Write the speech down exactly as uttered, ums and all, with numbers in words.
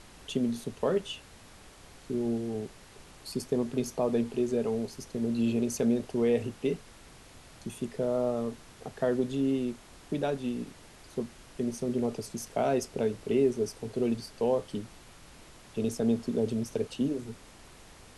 time de suporte, que o, o sistema principal da empresa era um sistema de gerenciamento E R P, que fica a cargo de cuidar de sobre emissão de notas fiscais para empresas, controle de estoque, gerenciamento administrativo.